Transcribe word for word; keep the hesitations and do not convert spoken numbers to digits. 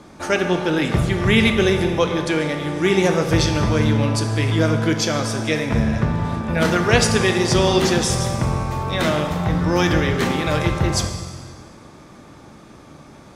Credible belief. If you really believe in what you're doing and you really have a vision of where you want to be, you have a good chance of getting there. You know, the rest of it is all just, you know, embroidery really. You know, it, it's